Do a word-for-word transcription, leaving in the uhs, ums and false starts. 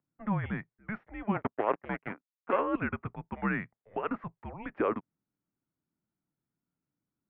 ഓർലാൻഡോയിലെ Disney world പാർക്കിലേക്ക് കാലെടുത്ത് കുത്തുമ്പോഴേ മനസ്സ് തുള്ളിച്ചാടും.